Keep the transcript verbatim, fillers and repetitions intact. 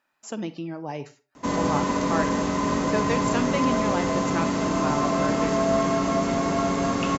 also making your life a lot harder. So if there's something in your life that's not going well, or there's